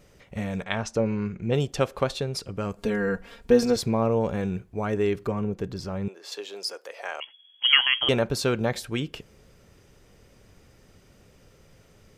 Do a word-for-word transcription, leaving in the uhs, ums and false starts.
and asked them many tough questions about their business model and why they've gone with the design decisions that they have. An episode next week.